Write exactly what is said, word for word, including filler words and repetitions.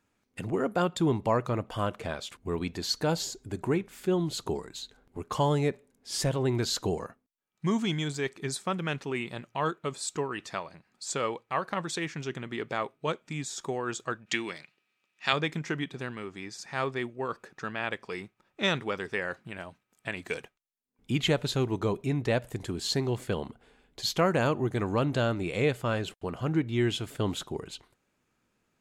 And we're about to embark on a podcast where we discuss the great film scores. We're calling it Settling the Score. Movie music is fundamentally an art of storytelling, so our conversations are going to be about what these scores are doing, how they contribute to their movies, how they work dramatically, and whether they're, you know, any good. Each episode will go in-depth into a single film. To start out, we're going to run down the A F I's one hundred years of film scores.